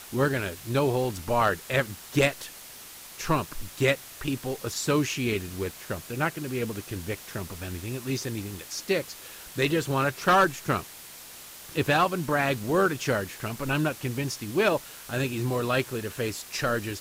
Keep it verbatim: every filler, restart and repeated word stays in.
We're going to, no holds barred, get Trump, get people associated with Trump. They're not going to be able to convict Trump of anything, at least anything that sticks. They just want to charge Trump. If Alvin Bragg were to charge Trump, and I'm not convinced he will, I think he's more likely to face charges